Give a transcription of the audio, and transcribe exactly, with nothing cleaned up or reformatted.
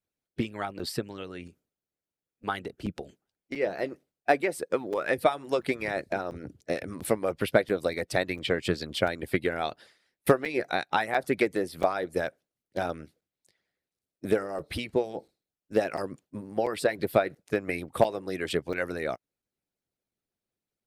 being around those similarly minded people. Yeah, and I guess if I'm looking at um, from a perspective of like attending churches and trying to figure out, for me, I, I have to get this vibe that um, there are people that are more sanctified than me, call them leadership, whatever they are.